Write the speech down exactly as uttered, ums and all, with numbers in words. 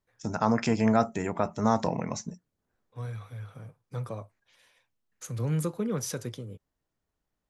そうね、あの経験があってよかったなとは思いますね。はいはいはい。なんか、そのどん底に落ちた時に、